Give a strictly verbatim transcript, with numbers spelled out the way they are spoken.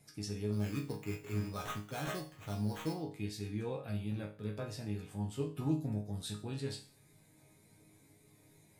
que se dieron ahí, porque en su caso famoso que se dio ahí en la prepa de San Ildefonso tuvo como consecuencias